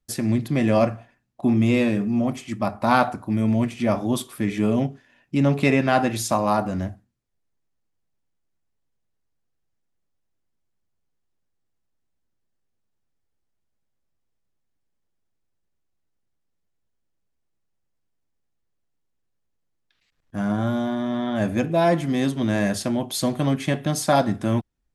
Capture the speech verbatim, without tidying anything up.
ser muito melhor comer um monte de batata, comer um monte de arroz com feijão e não querer nada de salada, né? Ah, é verdade mesmo, né? Essa é uma opção que eu não tinha pensado. Então,